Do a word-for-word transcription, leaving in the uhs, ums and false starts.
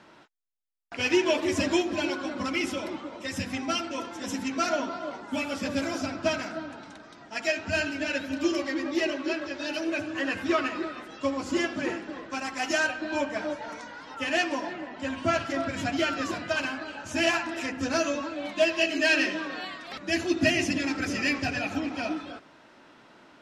Pedimos que se cumplan los compromisos que se firmando, que se firmaron cuando se cerró Santana. Aquel plan Linares Futuro que vendieron antes de unas elecciones, como siempre, para callar bocas. Queremos que el parque empresarial de Santana sea gestionado desde Linares. Deje usted, señora presidenta de la Junta,